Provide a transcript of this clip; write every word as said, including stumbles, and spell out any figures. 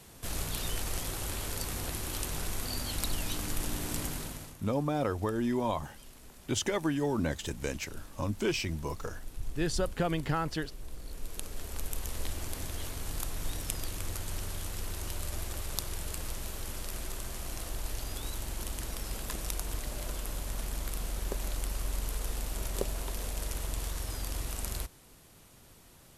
No matter where you are, discover your next adventure on Fishing Booker. This upcoming concert...